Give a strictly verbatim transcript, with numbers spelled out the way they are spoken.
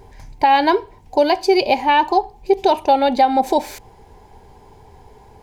tanam ko lacciri e haako hittortono jamma fof